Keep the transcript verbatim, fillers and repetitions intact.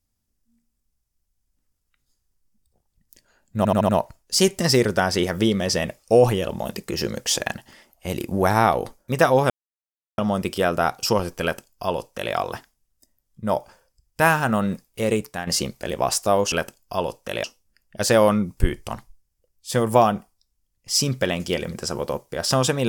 No, no, no, no. Sitten siirrytään siihen viimeiseen ohjelmointikysymykseen. Eli wow, mitä ohjelmointikieltä suosittelet aloittelijalle? No, tämähän on erittäin simppeli vastaus aloittelijalle. Ja se on Python. Se on vaan simppelein kieli, mitä sä voit oppia. Se on se, millä